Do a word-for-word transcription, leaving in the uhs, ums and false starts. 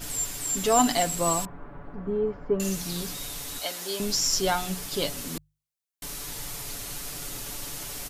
John Eber, Lee Seung-gi, and Lim Siang-kiat.